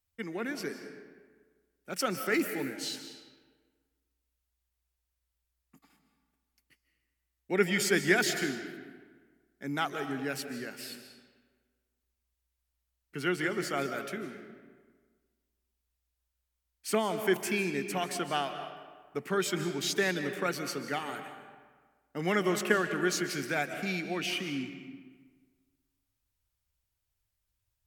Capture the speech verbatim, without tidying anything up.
And what is it? That's unfaithfulness. What have you said yes to and not let your yes be yes? Because there's the other side of that too. Psalm fifteen, it talks about the person who will stand in the presence of God. And one of those characteristics is that he or she